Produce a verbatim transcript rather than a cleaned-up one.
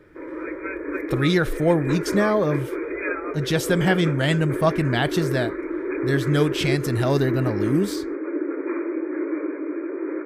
three or four weeks now of just them having random fucking matches that there's no chance in hell they're gonna lose.